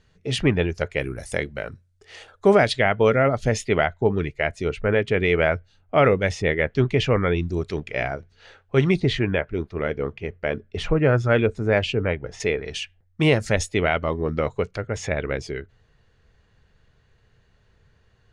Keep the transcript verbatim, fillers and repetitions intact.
és mindenütt a kerületekben. Kovács Gáborral, a fesztivál kommunikációs menedzserével arról beszélgettünk, és onnan indultunk el, hogy mit is ünneplünk tulajdonképpen, és hogyan zajlott az első megbeszélés. Milyen fesztiválban gondolkodtak a szervezők.